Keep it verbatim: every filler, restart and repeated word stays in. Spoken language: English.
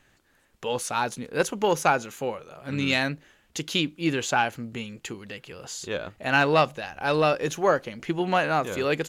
Both sides. That's what both sides are for, though. In mm-hmm. the end, to keep either side from being too ridiculous. Yeah. And I love that. I love it's working. People might not yeah. feel like it's